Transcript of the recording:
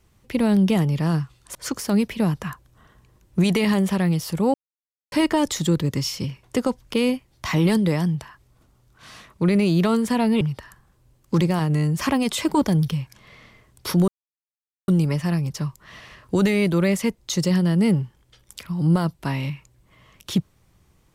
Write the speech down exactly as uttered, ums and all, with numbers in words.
필요한 게 아니라 숙성이 필요하다. 위대한 사랑일수록 회가 주조되듯이 뜨겁게 단련돼야 한다. 우리는 이런 사랑을 합니다. 우리가 아는 사랑의 최고 단계, 부모님의 사랑이죠. 오늘 노래 셋 주제 하나는 엄마 아빠의